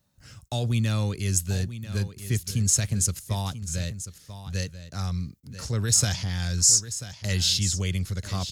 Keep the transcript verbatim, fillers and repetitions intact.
All we know is the, know the is fifteen the, seconds the of thought that, of thought that, that um, that Clarissa um, has Clarissa has as she's waiting for the cop